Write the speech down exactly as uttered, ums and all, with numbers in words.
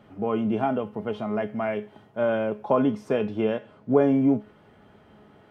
but in the hand of profession, like my uh, colleague said here, when you